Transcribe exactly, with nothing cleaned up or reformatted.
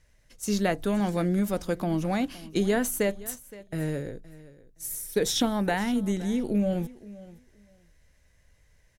Si je la tourne, on voit mieux votre conjoint. Et il y a cette, euh, ce chandail d'Élie où on